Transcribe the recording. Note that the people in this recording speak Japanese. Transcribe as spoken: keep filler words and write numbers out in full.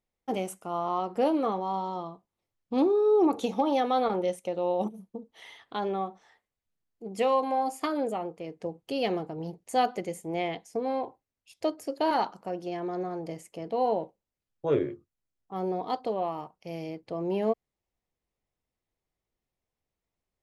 まですか？群馬は、うーん、ま、基本山なんですけど、あの、上毛三山っていうとっきい山がみっつあってですね、そのひとつが赤城山なんですけどはい。あの、あとは、ええと、みお